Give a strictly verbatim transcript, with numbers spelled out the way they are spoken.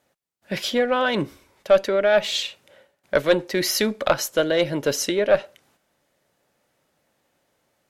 A Chiaráin, tá tú ar ais, a bhain tú súp as do léitheanta saoire?